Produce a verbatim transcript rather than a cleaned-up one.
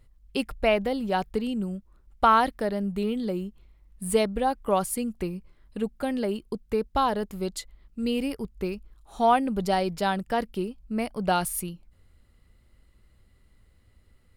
ਇੱਕ ਪੈਦਲ ਯਾਤਰੀ ਨੂੰ ਪਾਰ ਕਰਨ ਦੇਣ ਲਈ ਜ਼ੈਬਰਾ ਕ੍ਰਾਸਿੰਗ 'ਤੇ ਰੁਕਣ ਲਈ ਉੱਤੇ ਭਾਰਤ ਵਿੱਚ ਮੇਰੇ ਉੱਤੇ ਹਾਰਨ ਵਜਾਏ ਜਾਣ ਕਰਕੇ ਮੈਂ ਉਦਾਸ ਸੀ।